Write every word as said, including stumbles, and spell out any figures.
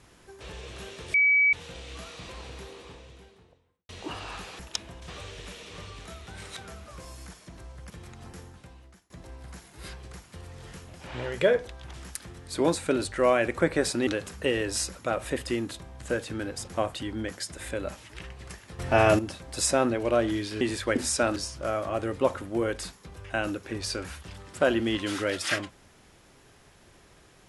There we go. So once the filler's dry, the quickest and easiest is about fifteen to thirty minutes after you've mixed the filler. And to sand it, what I use, the easiest way to sand is uh, either a block of wood and a piece of fairly medium grade sand.